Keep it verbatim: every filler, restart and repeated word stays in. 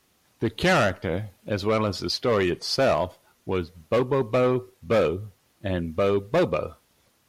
The character, as well as the story itself, was Bo-Bo-Bo-Bo and Bo-Bobo.